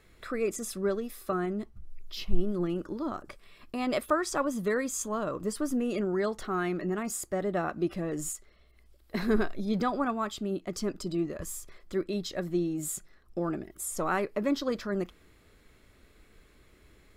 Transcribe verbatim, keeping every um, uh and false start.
creates this really fun chain link look. And at first I was very slow. This was me in real time, and then I sped it up because you don't want to watch me attempt to do this through each of these ornaments. So I eventually turned the